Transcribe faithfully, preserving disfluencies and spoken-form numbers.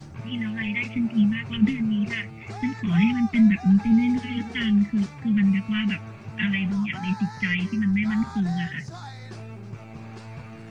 พี่น้องรายได้ฉันดีมากแล้วเดือนนี้แบบฉันขอให้มันเป็นแบบนี้ไปเรื่อยๆแล้วกันคือคือมันเรียกว่าแบบอะไรบางอย่างในจิตใจที่มันไม่มั่นคงอะค่ะ